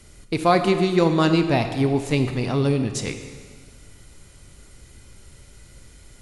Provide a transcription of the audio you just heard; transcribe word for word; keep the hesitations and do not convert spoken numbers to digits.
If I give you your money back, you will think me a lunatic.